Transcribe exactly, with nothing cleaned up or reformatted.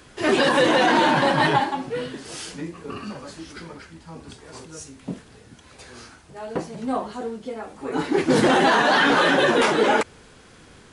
Nee, was wir schon mal gespielt haben, das erste. Now listen, you know, how do we get out quick?